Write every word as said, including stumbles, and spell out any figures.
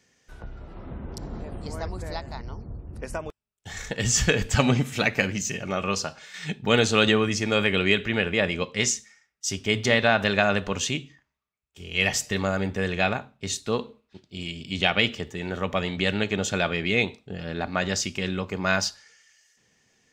Y está muy flaca, ¿no? Está muy... está muy flaca, dice Ana Rosa. Bueno, eso lo llevo diciendo desde que lo vi el primer día. Digo, es... Si Kate ya era delgada de por sí, que era extremadamente delgada, esto... Y, y ya veis que tiene ropa de invierno y que no se la ve bien. Eh, las mallas sí que es lo que más...